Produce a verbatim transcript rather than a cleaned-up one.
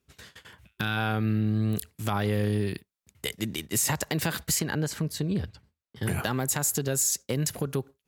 Ähm, weil es hat einfach ein bisschen anders funktioniert. Ja? Ja. Damals hast du das Endprodukt